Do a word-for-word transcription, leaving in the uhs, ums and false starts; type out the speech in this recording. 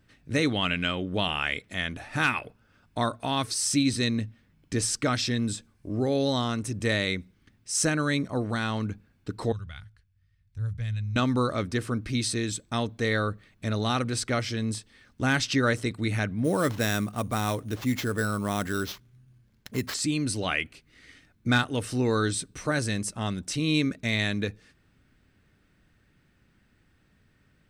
They want to know why and how. Our off-season discussions roll on today, centering around the quarterback. There have been a number of different pieces out there and a lot of discussions. Last year, I think we had more of them about the future of Aaron Rodgers. It seems like Matt LaFleur's presence on the team and